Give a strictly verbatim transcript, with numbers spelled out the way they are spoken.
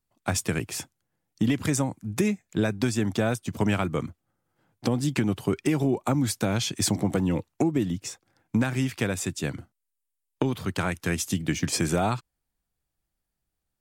Astérix. Il est présent dès la deuxième case du premier album. Tandis que notre héros à moustache et son compagnon Obélix n'arrivent qu'à la septième. Autre caractéristique de Jules César,